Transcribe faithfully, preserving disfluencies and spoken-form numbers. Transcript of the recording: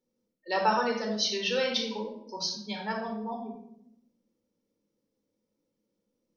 La parole est à Monsieur Joël Giraud, pour soutenir l'amendement numéro